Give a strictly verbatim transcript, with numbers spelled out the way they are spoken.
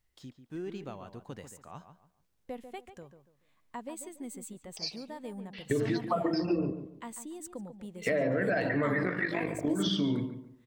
切符売り場はどこですか? Perfecto. A veces necesitas ayuda de una persona real. Así es como pides. É verdade, uma vez eu fiz um curso